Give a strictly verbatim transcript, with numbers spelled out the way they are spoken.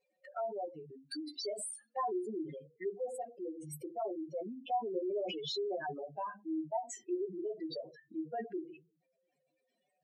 Inventé de toutes pièces par les immigrés, le concept n'existait pas en Italie car on ne mélangeait généralement pas une pâte et des boulettes de viande, les polpette.